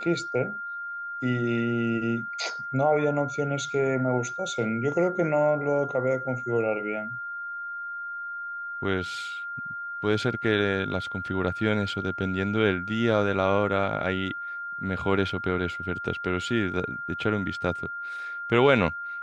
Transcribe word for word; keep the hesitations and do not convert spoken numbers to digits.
dijiste y no habían opciones que me gustasen. Yo creo que no lo acabé de configurar bien. Pues puede ser que las configuraciones o dependiendo del día o de la hora hay mejores o peores ofertas, pero sí, da- de echar un vistazo. Pero bueno.